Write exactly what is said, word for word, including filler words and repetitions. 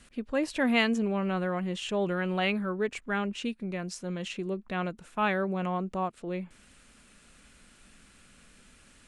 He placed her hands in one another on his shoulder, and laying her rich brown cheek against them as she looked down at the fire, went on thoughtfully.